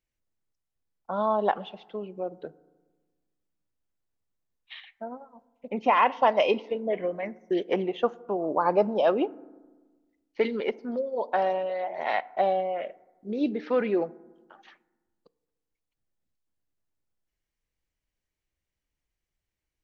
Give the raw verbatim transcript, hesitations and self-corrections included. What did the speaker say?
اه لا، ما شفتوش برضه. اه، انتي عارفة انا ايه الفيلم الرومانسي اللي شفته وعجبني قوي؟ فيلم اسمه آه مي بيفور يو.